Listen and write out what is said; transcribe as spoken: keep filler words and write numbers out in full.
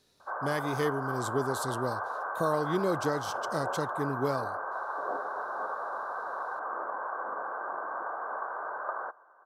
Maggie Haberman is with us as well. Carl, you know Judge uh, Chutkan well.